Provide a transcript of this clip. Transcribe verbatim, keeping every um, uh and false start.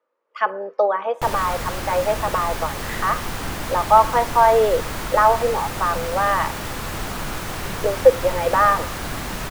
ทำตัวให้สบายทำใจให้สบายก่อนนะคะแล้วก็ค่อยๆเล่าให้หมอฟังว่ารู้สึกยังไงบ้าง